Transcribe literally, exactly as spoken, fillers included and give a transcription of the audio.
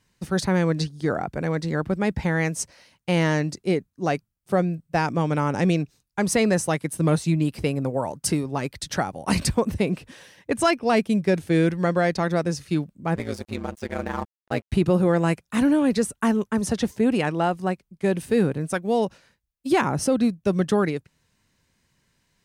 the first time I went to Europe, and I went to Europe with my parents, and it like from that moment on, I mean, I'm saying this like it's the most unique thing in the world to like to travel. I don't think it's like liking good food. Remember I talked about this a few, I think it was a few months ago now. Like people who are like, I don't know, I just, I, I'm such a foodie. I love like good food. And it's like, well, yeah, so do the majority of people.